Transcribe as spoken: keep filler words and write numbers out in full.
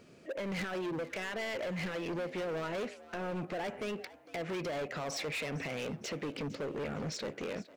and how you look at it and how you live your life. Um, but I think every day calls for champagne, to be completely honest with you.